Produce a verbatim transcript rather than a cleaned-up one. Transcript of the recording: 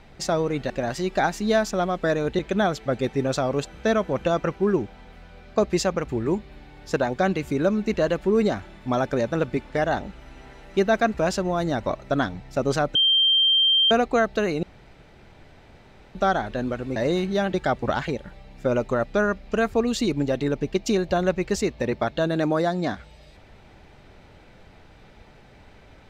Saurida migrasi ke Asia selama periode dikenal sebagai dinosaurus theropoda berbulu. Kok bisa berbulu? Sedangkan di film tidak ada bulunya, malah kelihatan lebih garang. Kita akan bahas semuanya kok, tenang, satu-satu. Velociraptor ini utara dan bermigai yang di kapur akhir. Velociraptor berevolusi menjadi lebih kecil dan lebih gesit daripada nenek moyangnya.